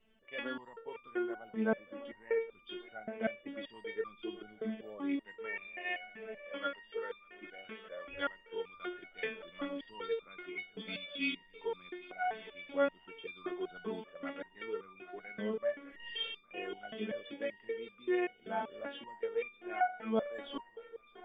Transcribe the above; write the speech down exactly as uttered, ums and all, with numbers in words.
che aveva un rapporto che andava al di là di tutto il resto, c'è stati tanti episodi che non sono venuti fuori, per me è una persona diversa, un grande uomo tanti tempi, ma non sono le frasi che tu dici come frasi quando succede una cosa brutta, ma perché lui aveva un cuore enorme, una generosità incredibile, la, la sua chiarezza lo ha reso